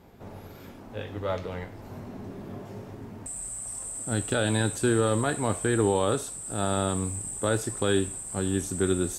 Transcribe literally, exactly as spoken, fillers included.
Yeah, good way of doing it. Okay, now to uh, make my feeder wires, um, basically I used a bit of this